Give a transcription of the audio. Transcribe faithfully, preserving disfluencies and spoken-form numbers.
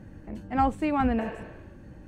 And I'll see you on the next